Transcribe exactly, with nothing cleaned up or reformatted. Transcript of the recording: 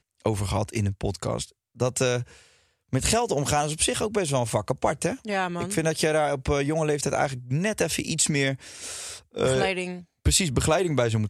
over gehad in een podcast. Dat uh, met geld omgaan is op zich ook best wel een vak apart, hè? Ja, man. Ik vind dat je daar op uh, jonge leeftijd eigenlijk net even iets meer... Uh, begeleiding. Precies, begeleiding bij zou moeten